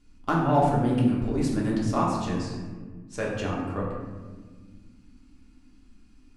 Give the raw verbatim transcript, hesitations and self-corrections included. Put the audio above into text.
"I'm all for making a policeman into sausages," said John Crook.